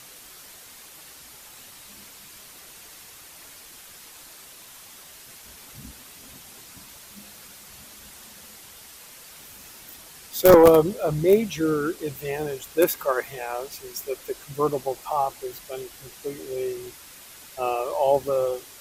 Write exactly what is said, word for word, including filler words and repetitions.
So um, a major advantage this car has is that the convertible top has been completely, uh, all the